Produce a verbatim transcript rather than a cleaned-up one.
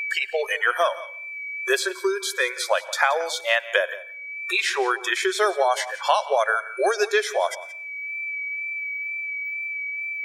People in your home. This includes things like towels and bedding. Be sure dishes are washed in hot water or the dishwasher.